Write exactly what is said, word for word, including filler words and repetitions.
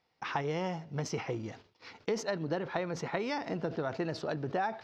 حياة مسيحية. اسأل مدرب حياة مسيحية، انت بتبعت لنا السؤال بتاعك